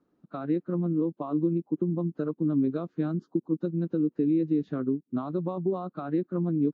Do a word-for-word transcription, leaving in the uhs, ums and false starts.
కార్యక్రమంలో పాల్గొని కుటుంబం తరపున మెగా ఫ్యాన్స్ కు కృతజ్ఞతలు తెలియజేశాడు నాగబాబు. ఆ కార్యక్రమం యొక్క